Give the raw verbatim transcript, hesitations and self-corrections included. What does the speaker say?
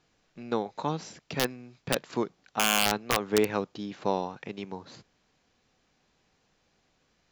No, cause canned pet food are not very healthy for animals.